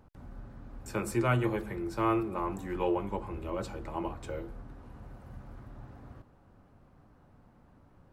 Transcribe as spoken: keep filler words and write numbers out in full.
陳師奶要去屏山欖嶼路搵個朋友一齊打麻雀。